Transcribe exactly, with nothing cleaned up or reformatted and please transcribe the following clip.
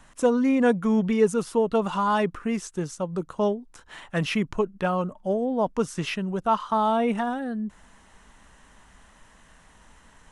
Selena Gooby is a sort of high priestess of the cult, and she put down all opposition with a high hand.